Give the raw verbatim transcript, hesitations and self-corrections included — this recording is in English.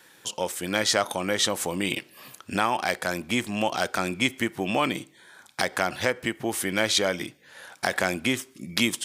of financial connection for me. Now I can give more, I can give people money. I can help people financially. I can give gift